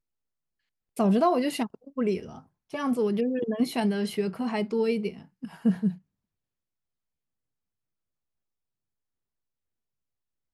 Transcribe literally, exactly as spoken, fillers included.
早知道我就选物理了，这样子我就是能选的学科还多一点。